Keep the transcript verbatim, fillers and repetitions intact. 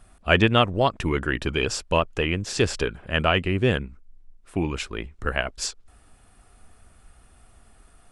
I did not want to agree to this, but they insisted, and I gave in. Foolishly, perhaps.